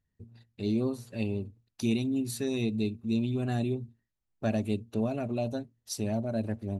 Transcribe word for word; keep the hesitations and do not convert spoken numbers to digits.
Ellos eh, quieren irse de, de, de millonarios para que toda la plata sea para